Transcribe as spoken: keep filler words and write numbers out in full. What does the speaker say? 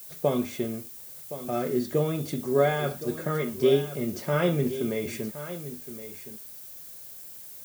function uh, is going to grab the current date and time information